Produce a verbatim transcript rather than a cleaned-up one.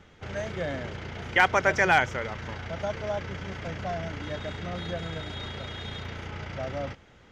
नहीं गए हैं। क्या पता चला है सर आपको? पता चला किसी ने पैसा यहाँ दिया, कितना दिया नहीं ज़्यादा